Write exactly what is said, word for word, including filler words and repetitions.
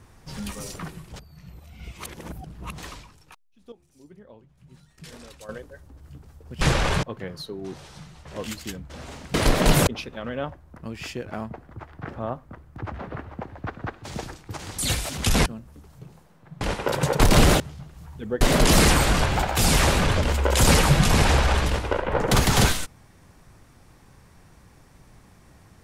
Just don't move in here, Ollie. He's in the barn right there. Which okay, so oh, you see them. Fucking shit down right now. Oh shit, Al. Huh? Which one? They're breaking down.